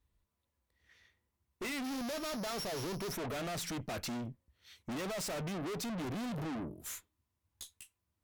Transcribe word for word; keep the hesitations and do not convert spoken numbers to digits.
If you never dance azonto for Ghana street party, you never sabi wetin be real groove.